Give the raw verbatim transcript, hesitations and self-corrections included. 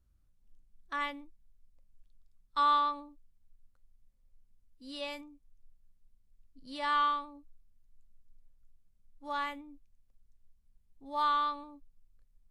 安、昂、烟、央、弯、汪、